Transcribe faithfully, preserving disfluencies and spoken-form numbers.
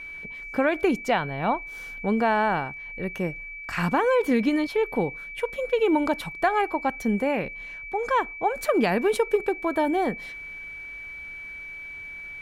그럴 때 있지 않아요? 뭔가 이렇게 가방을 들기는 싫고 쇼핑백이 뭔가 적당할 것 같은데 뭔가 엄청 얇은 쇼핑백보다는